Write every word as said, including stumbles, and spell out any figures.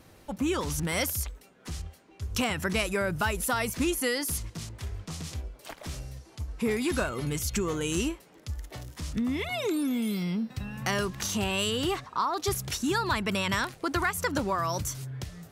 Peels, miss. Can't forget your bite-sized pieces. Here you go, Miss Julie. Mmm. Okay. I'll just peel my banana with the rest of the world.